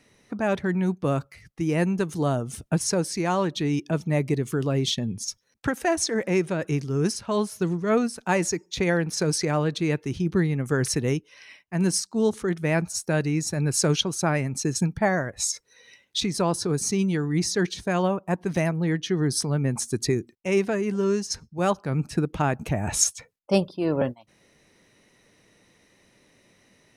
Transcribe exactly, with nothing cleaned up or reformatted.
about her new book, The End of Love, A Sociology of Negative Relations. Professor Eva Iluz holds the Rose Isaac Chair in Sociology at the Hebrew University and the School for Advanced Studies and the Social Sciences in Paris. She's also a senior research fellow at the Van Leer Jerusalem Institute. Eva Iluz, welcome to the podcast. Thank you, Renee.